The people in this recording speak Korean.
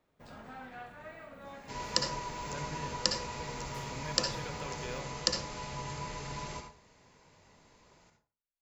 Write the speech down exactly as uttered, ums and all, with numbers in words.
동네 마실 갔다 올게요.